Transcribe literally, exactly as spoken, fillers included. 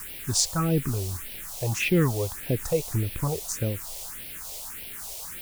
the sky blue, and Sherwood had taken upon itself.